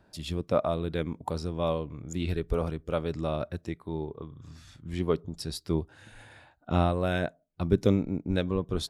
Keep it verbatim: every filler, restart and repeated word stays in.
života a lidem ukazoval výhry, prohry, pravidla, etiku, v životní cestu, ale aby to nebylo prostě